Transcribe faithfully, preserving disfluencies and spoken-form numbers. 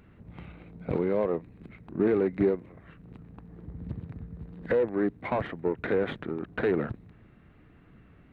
we ought to really give every possible test to Taylor.